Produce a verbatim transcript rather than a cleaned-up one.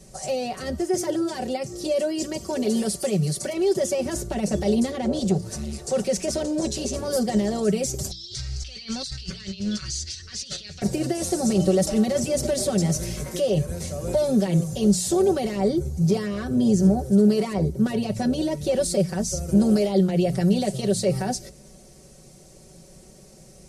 Eh, antes de saludarla, quiero irme con el, los premios. Premios de cejas para Catalina Jaramillo, porque es que son muchísimos los ganadores y queremos que ganen más. Así que a partir de este momento, las primeras diez personas que pongan en su numeral, ya mismo, numeral María Camila Quiero Cejas, numeral María Camila Quiero Cejas,